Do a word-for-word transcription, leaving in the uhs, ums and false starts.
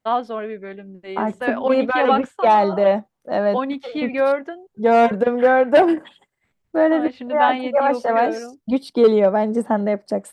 Daha zor bir Ay bölümdeyiz. Ee, tıbbi on ikiye böyle güç baksana. geldi. Evet. on ikiyi Güç. gördün. Gördüm gördüm. Böyle bir Aa, şimdi şey ben artık yediyi yavaş yavaş okuyorum. güç geliyor. Bence sen de yapacaksın.